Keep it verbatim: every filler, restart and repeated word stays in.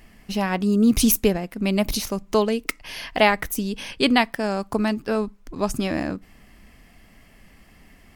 žádný jiný příspěvek mi nepřišlo tolik reakcí, jednak koment, vlastně